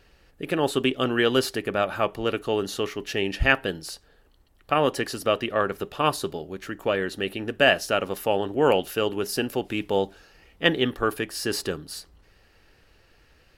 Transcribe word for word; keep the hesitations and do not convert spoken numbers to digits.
They can also be unrealistic about how political and social change happens. Politics is about the art of the possible, which requires making the best out of a fallen world filled with sinful people and imperfect systems.